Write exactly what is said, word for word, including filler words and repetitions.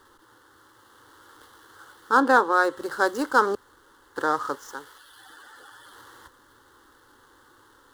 А давай, приходи ко мне трахаться.